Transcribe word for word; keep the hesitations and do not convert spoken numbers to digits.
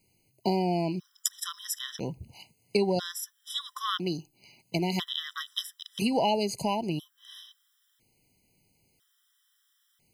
Um, it was me, and I had, he would always call me.